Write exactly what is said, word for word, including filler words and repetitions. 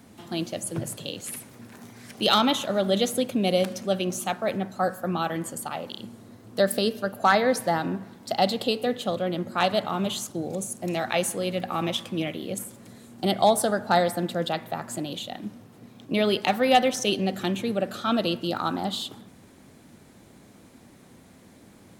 Plaintiffs in this case. The Amish are religiously committed to living separate and apart from modern society. Their faith requires them to educate their children in private Amish schools in their isolated Amish communities, and it also requires them to reject vaccination. Nearly every other state in the country would accommodate the Amish